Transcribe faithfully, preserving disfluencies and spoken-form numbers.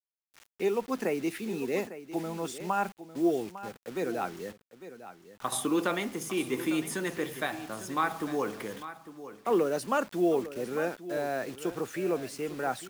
e lo potrei definire come uno smart walker. È vero, Davide? È vero, Davide? Assolutamente sì, definizione perfetta, smart walker. Allora, smart walker, eh, il suo profilo mi sembra su